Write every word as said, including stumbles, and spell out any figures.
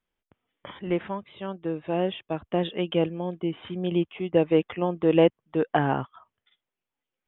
Les fonctions de Vach partagent également des similitudes avec l'ondelette de Haar.